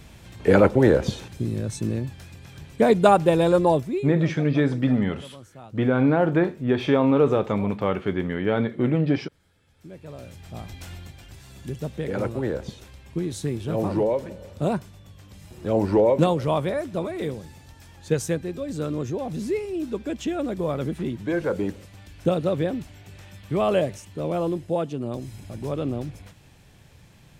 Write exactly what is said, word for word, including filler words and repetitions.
Ela conhece. Conhece, né? E a idade dela, ela é novinha? Ne düşüneceğiz bilmiyoruz. Bilenler de yaşayanlara zaten bunu tarif edemiyor. Yani ölünce şu... Como é que ela tá? Deixa eu pegar. Ela conhece. Conheci, já. É um jovem. Hã? É um jovem. Não, jovem é, então é eu. sessenta e dois anos, um jovenzinho do Catiano agora, meu filho. Veja bem. Tá, tá vendo? Viu, Alex? Então ela não pode não, agora não.